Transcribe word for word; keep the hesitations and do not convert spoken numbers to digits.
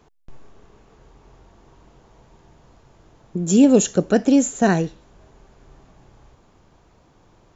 девушка потрясай